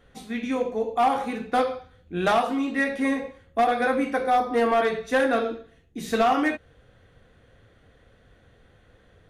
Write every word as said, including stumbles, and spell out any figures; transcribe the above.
video को आखिर तक लाजमी देखें और अगर अभी तक आपने हमारे चैनल इस्लामिक